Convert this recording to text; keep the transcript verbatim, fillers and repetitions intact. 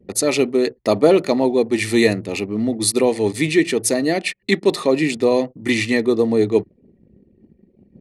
żeby tabelka mogła być wyjęta, żebym mógł zdrowo widzieć, oceniać i podchodzić do bliźniego, do mojego